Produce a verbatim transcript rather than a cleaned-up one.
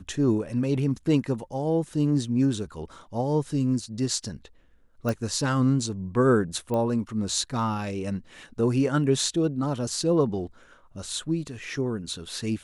too, and made him think of all things musical, all things distant, like the sounds of birds falling from the sky, and, though he understood not a syllable, a sweet assurance of safety